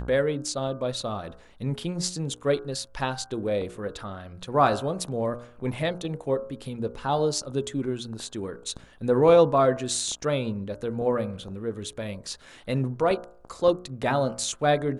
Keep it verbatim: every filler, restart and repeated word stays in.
buried side by side, and Kingston's greatness passed away for a time, to rise once more when Hampton Court became the palace of the Tudors and the Stuarts, and the royal barges strained at their moorings on the river's banks, and bright cloaked gallants swaggered